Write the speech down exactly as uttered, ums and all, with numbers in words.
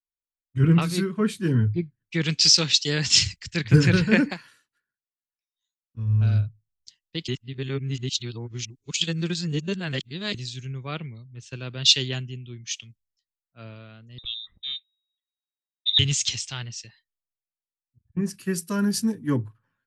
Görüntüsü Abi hoş diye mi? gö- görüntüsü hoş diye evet. Kıtır kıtır. Ee, Hmm. Peki development ile işliyor o bu bu renderözü neden ekli ve deniz ürünü var mı? Mesela ben şey yendiğini duymuştum. Ee, ne? Deniz kestanesi. Deniz kestanesini yok.